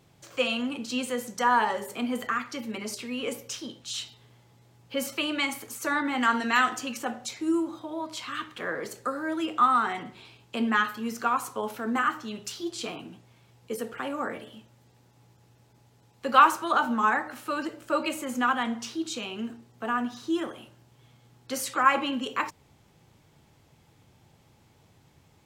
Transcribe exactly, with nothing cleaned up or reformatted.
thing Jesus does in his active ministry is teach. His famous Sermon on the Mount takes up two whole chapters early on in Matthew's gospel. For Matthew, teaching is a priority. The Gospel of Mark fo- focuses not on teaching, but on healing, describing the ex-